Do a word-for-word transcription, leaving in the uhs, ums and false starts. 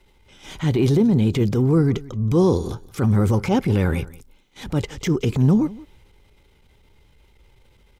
had eliminated the word bull from her vocabulary, but to ignore